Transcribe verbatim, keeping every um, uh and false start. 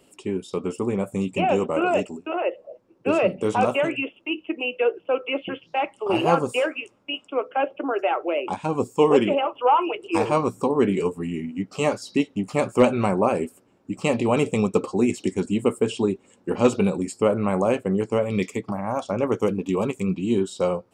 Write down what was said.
too. So there's really nothing you can yes, do about good, it legally. Good, good, good. There's, there's How nothing... dare you speak to me so disrespectfully? How th dare you speak to a customer that way? I have authority. What the hell's wrong with you? I have authority over you. You can't speak. You can't threaten my life. You can't do anything with the police because you've officially, your husband at least, threatened my life, and you're threatening to kick my ass. I never threatened to do anything to you, so